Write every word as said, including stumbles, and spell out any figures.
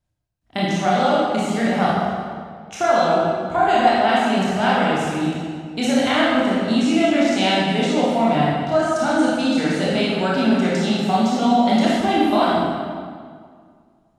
And Trello is here to help. Trello, part of Atlassian's Collaborative Suite, is an app with an easy-to-understand visual format, plus tons of features that make working with your team functional and just plain fun.